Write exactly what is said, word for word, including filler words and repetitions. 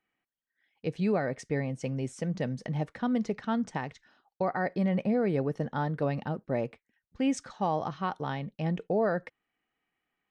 If you are experiencing these symptoms and have come into contact or are in an area with an ongoing outbreak, please call a hotline and or